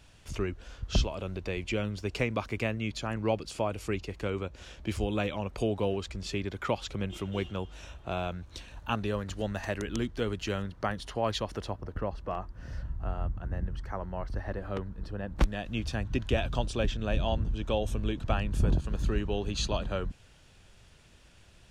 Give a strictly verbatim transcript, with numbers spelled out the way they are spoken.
through, slotted under Dave Jones. They came back again, New Town. Roberts fired a free kick over before late on a poor goal was conceded. A cross come in from Wignall. Um, Andy Owens won the header. It looped over Jones, bounced twice off the top of the crossbar, um, and then it was Callum Morris to head it home into an empty net. New Town did get a consolation late on. There was a goal from Luke Bamford from a through ball. He slotted home.